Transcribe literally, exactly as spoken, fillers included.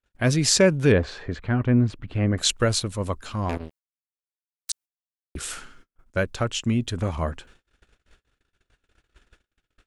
As he said this, his countenance became expressive of a calm that touched me to the heart.